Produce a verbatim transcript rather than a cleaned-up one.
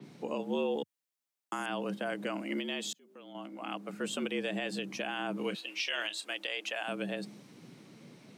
a little while without going. I mean, that's super long while, but for somebody that has a job with insurance, my day job, it has